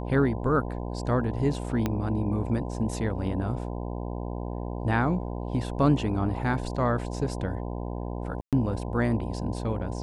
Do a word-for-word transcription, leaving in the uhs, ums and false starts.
Harry Burke started his free money movement sincerely enough. Now he's sponging on a half-starved sister for endless brandies and sodas.